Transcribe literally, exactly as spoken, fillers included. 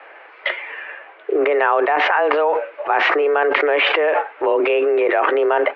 Genau das also, was niemand möchte, wogegen jedoch niemand